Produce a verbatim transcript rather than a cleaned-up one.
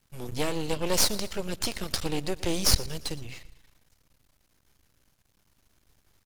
mondiale, les relations diplomatiques entre les deux pays sont maintenues.